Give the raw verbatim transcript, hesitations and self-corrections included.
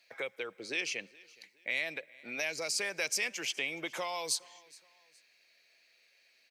up their position. And, and as I said, that's interesting because